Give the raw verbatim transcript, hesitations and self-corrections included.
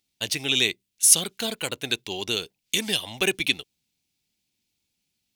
രാജ്യങ്ങളിലെ സർക്കാർ കടത്തിന്റെ തോത് എന്നെ അമ്പരപ്പിക്കുന്നു.